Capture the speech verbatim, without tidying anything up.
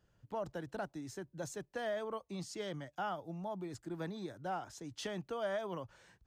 portaritratti da sette euro insieme a un mobile scrivania da seicento euro